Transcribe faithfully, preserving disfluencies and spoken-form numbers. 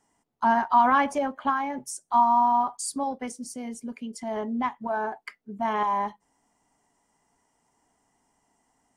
Uh, our ideal clients are small businesses looking to network their